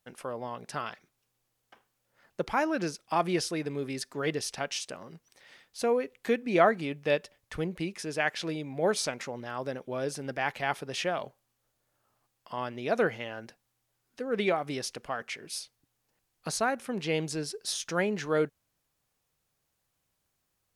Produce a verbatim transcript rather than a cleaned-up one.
for a long time. The pilot is obviously the movie's greatest touchstone, so it could be argued that Twin Peaks is actually more central now than it was in the back half of the show. On the other hand, there are the obvious departures. Aside from James's strange road